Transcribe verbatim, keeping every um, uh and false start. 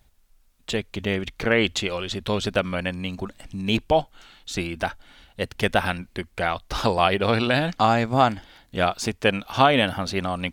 Jackie David Krejci olisi tosi tämmöinen niin kuin nipo siitä, että ketä hän tykkää ottaa laidoilleen. Aivan. Ja sitten Hainenhan siinä on niin